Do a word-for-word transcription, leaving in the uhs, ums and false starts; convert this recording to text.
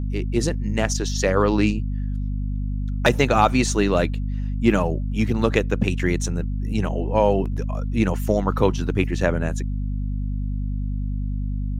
it isn't necessarily, I think obviously like, you know, you can look at the Patriots and the, you know, oh, you know, former coaches of the Patriots having that.